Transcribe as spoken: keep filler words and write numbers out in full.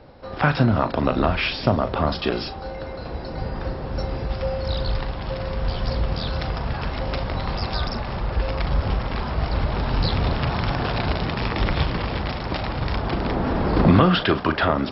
Fatten up on the lush summer pastures. Most of Bhutan's